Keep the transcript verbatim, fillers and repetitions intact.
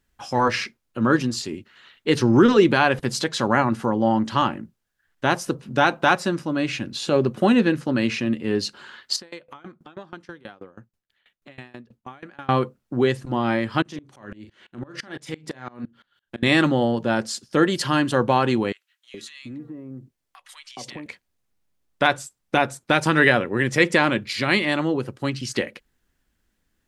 harsh emergency. It's really bad if it sticks around for a long time. That's the that that's inflammation. So the point of inflammation is, say I'm I'm a hunter-gatherer and I'm out with my hunting party and we're trying to take down an animal that's thirty times our body weight using a pointy stick. That's that's that's hunter-gatherer. We're going to take down a giant animal with a pointy stick.